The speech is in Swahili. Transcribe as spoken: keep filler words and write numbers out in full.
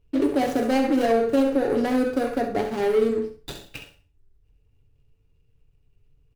kwa sababu ya upepo unaotoka baharini.